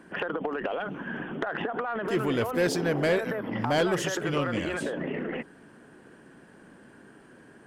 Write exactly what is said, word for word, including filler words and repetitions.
Ξέρετε πολύ καλά. Εντάξει, απλά και οι βουλευτές είναι μέ... μέλος της κοινωνίας.